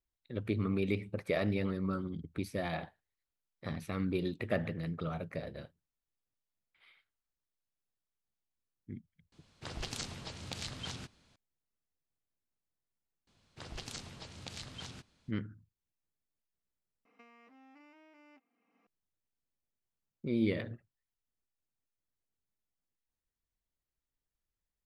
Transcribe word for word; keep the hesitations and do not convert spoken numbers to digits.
lebih memilih kerjaan yang memang bisa nah, sambil dekat dengan keluarga tuh. Hmm. Iya.